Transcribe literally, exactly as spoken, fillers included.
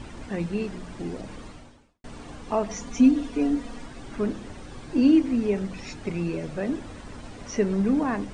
Aidhur, aus Zeichen von ewigem Streben zum nur an